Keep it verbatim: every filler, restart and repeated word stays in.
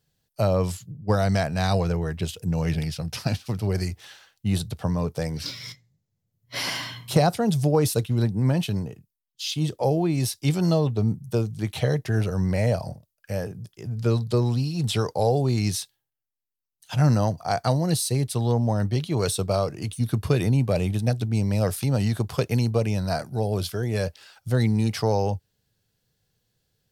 of where I'm at now, where, where it just annoys me sometimes with the way they use it to promote things. Catherine's voice, like you mentioned, she's always, even though the the, the characters are male, uh, the the leads are always, I don't know, I, I want to say it's a little more ambiguous about, you could put anybody, it doesn't have to be a male or female, you could put anybody in that role. It's very, uh, very neutral.